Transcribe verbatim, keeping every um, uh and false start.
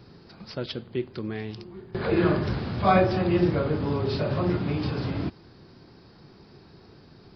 such a big domain. You know, five, ten years ago, it was seven hundred meters.